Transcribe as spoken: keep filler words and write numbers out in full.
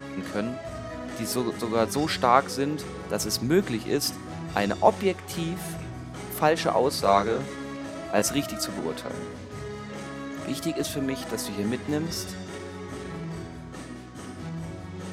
können, die so, sogar so stark sind, dass es möglich ist, eine objektiv falsche Aussage als richtig zu beurteilen. Wichtig ist für mich, dass du hier mitnimmst,